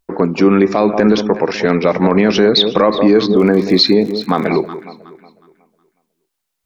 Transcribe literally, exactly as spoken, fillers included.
Al conjunt li falten les proporcions harmonioses pròpies d'un edifici mameluc.